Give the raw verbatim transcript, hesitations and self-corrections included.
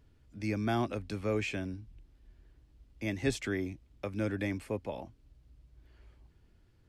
the amount of devotion and history of Notre Dame football.